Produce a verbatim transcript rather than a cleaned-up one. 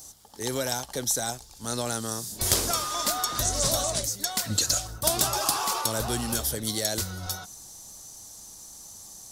Et voilà, comme ça, main dans la main. Une cata. Dans la bonne humeur familiale.